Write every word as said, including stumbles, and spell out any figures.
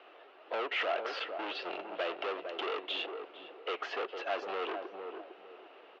All tracks written by David Gage, except as noted.